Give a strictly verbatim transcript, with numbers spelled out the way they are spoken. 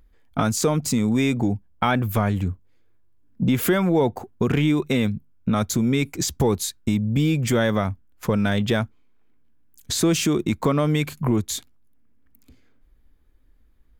and something wey go add value. The framework real aim na to make sports a big driver for Naija socio-economic growth.